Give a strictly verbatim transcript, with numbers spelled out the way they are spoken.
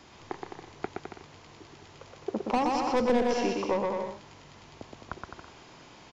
Пан з квадроциклом.